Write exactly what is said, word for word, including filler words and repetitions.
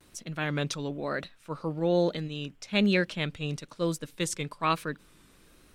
Environmental Award for her role in the ten-year campaign to close the Fisk and Crawford